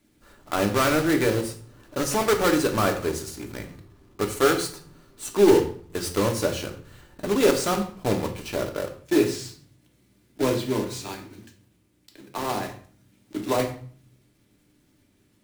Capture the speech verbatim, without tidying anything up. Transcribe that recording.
I'm Brian Rodriguez, and the slumber party's at my place this evening. But first, school is still in session, and we have some homework to chat about. This was your assignment, and I would like